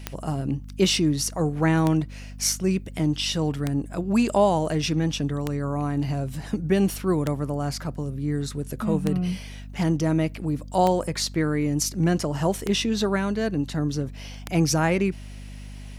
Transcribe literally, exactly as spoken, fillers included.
um, issues around sleep and children. We all, as you mentioned earlier on, have been through it over the last couple of years with the COVID mm-hmm. pandemic. We've all experienced mental health issues around it in terms of anxiety.